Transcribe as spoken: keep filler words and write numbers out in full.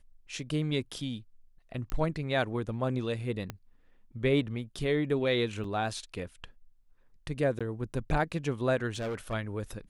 She gave me a key, and pointing out where the money lay hidden, bade me carry it away as her last gift, together with the package of letters I would find with it.